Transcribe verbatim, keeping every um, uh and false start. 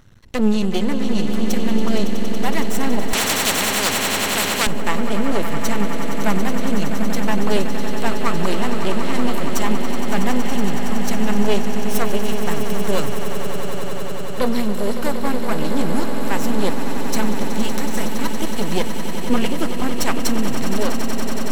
Tầm nhìn đến năm hai nghìn không trăm năm mươi đã đặt ra mục tiêu phát triển năng lượng đạt khoảng tám đến mười phần trăm vào năm hai nghìn không trăm ba mươi và khoảng mười lăm đến hai mươi phần trăm vào năm hai nghìn không trăm năm mươi so với kịch bản thông thường. Đồng hành với cơ quan quản lý nhà nước và doanh nghiệp trong thực thi các giải pháp tiết kiệm điện, một lĩnh vực quan trọng trong ngành năng lượng.